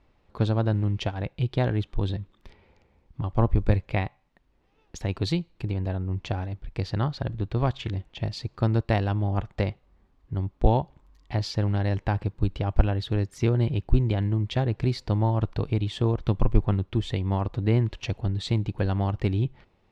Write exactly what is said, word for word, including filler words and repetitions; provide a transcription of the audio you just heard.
cosa vado ad annunciare? E Chiara rispose: ma proprio perché stai così che devi andare ad annunciare, perché sennò sarebbe tutto facile. Cioè, secondo te la morte non può essere una realtà che poi ti apre la risurrezione e quindi annunciare Cristo morto e risorto proprio quando tu sei morto dentro, cioè quando senti quella morte lì,